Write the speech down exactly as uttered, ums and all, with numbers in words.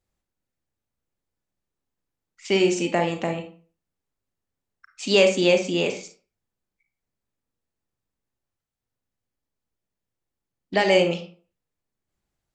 Sí, sí, está bien, está bien. Sí es, sí es, sí es. Dale, dime.